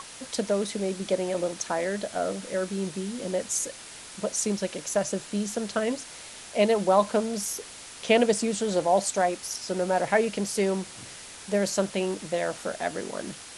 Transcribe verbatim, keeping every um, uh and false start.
to those who may be getting a little tired of Airbnb and it's what seems like excessive fees sometimes. And it welcomes cannabis users of all stripes. So no matter how you consume, there's something there for everyone.